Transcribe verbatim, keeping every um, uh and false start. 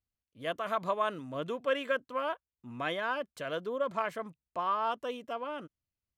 यतः भवान् मदुपरि गत्वा मया चलदूरभाषं पातयितवान्।